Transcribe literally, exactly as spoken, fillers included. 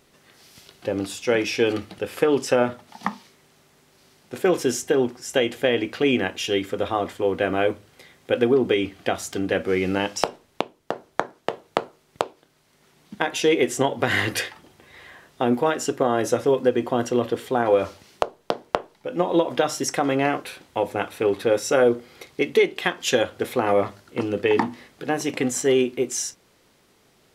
demonstration. The filter, the filters still stayed fairly clean actually for the hard floor demo, but there will be dust and debris in that. Actually, it's not bad. I'm quite surprised. I thought there'd be quite a lot of flour, but not a lot of dust is coming out of that filter, so it did capture the flour in the bin, but as you can see, it's